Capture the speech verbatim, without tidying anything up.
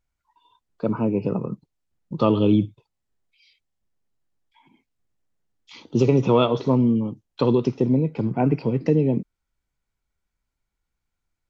كام حاجة كده برضه. وطه الغريب. بس إذا كانت هواية أصلا بتاخد وقت كتير منك، كان بيبقى عندك هوايات تانية جنب.